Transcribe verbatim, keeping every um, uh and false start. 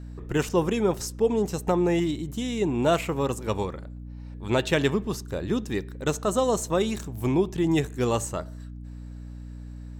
Пришло время вспомнить основные идеи нашего разговора. В начале выпуска Людвиг рассказал о своих внутренних голосах.